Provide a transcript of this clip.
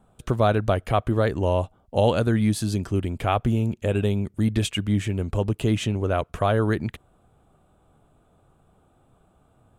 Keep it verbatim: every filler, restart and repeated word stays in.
provided by copyright law. All other uses, including copying, editing, redistribution, and publication without prior written